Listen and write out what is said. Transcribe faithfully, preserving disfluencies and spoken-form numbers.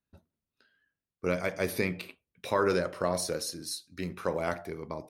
but I, I think part of that process is being proactive about